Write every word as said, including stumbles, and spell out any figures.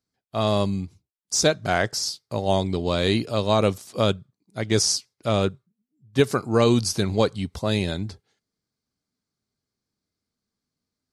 um, setbacks along the way, a lot of, uh, I guess, uh, different roads than what you planned.